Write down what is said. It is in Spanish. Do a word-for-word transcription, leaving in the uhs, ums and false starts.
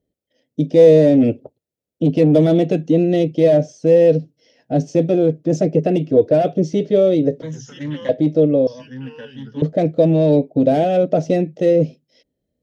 y que, y que normalmente tiene que hacer, siempre piensan que están equivocados al principio y después en el capítulo buscan cómo curar al paciente